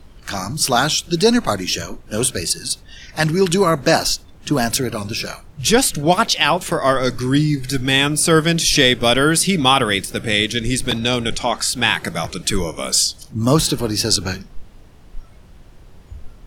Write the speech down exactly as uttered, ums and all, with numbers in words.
com slash The Dinner Party Show, no spaces, and we'll do our best to answer it on the show. Just watch out for our aggrieved manservant, Shea Butters. He moderates the page, and he's been known to talk smack about the two of us. Most of what he says about